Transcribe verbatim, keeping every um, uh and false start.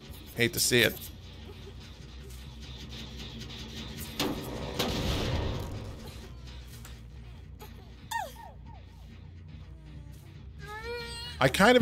Hate to see it. I kind of